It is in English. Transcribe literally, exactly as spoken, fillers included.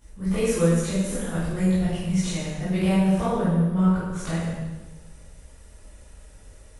With these words, Jefferson Hope leaned back in his chair and began the following remarkable statement.